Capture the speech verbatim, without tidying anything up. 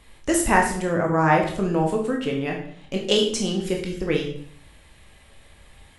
This passenger arrived from Norfolk, Virginia in eighteen fifty-three.